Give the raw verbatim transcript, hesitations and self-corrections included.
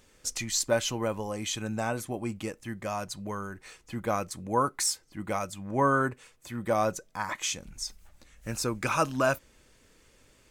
to special revelation, and that is what we get through God's word, through God's works, through God's word, through God's actions. And so God left